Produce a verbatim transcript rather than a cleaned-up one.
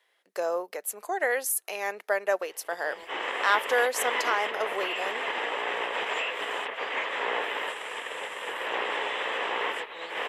go get some quarters, and Brenda waits for her. After some time of waiting,